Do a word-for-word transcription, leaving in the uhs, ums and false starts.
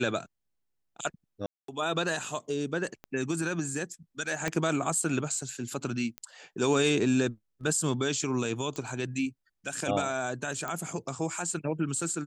لا بقى. وبقى بدأ يح... إيه، بدأ الجزء ده بالذات بدأ يحكي بقى العصر اللي بيحصل في الفترة دي، اللي هو ايه اللي بس مباشر واللايفات والحاجات دي. دخل اه. بقى انت مش عارف أخو- اخوه حسن هو في المسلسل